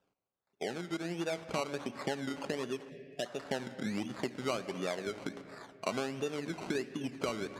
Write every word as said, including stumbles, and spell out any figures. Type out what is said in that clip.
Onun durumu biraz karmaşık. Son bir senedir, hatta son yedi sekiz aydır yerdesi. Ama ondan önce sürekli iptal etti.